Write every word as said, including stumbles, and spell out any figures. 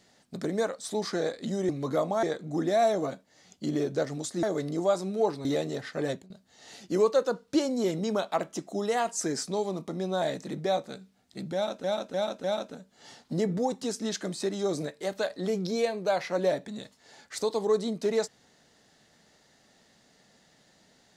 Например, слушая Юрия Магомаева, Гуляева или даже Муслимова, невозможно влияние Шаляпина. И вот это пение мимо артикуляции снова напоминает: ребята, ребята, ребята, ребята, не будьте слишком серьезны, это легенда о Шаляпине. Что-то вроде интересного.